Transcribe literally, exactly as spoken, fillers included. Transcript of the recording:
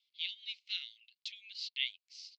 He only found two mistakes.